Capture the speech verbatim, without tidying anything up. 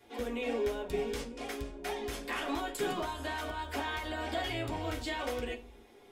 Kuni wabi Kamutu waga wakalo Doli buja uri